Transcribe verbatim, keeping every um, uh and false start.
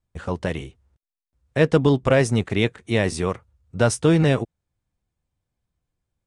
алтарей. Это был праздник рек и озер, достойное